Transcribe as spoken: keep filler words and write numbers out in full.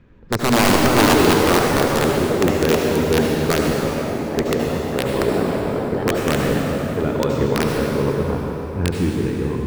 Ja samalla usein usein kaikista tekemään ja valmiina. Ja toinen elää oikein vanhaa, että on vähän tyypillinen johon.